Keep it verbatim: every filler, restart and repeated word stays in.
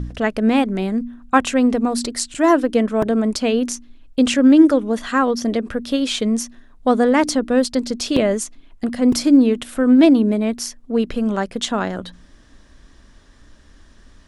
like a madman, uttering the most extravagant rhodomontades, intermingled with howls and imprecations, while the latter burst into tears and continued for many minutes weeping like a child.